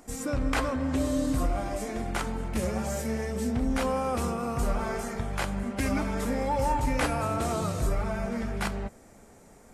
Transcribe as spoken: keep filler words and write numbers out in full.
सनम कैसे हुआ दिल खो गया।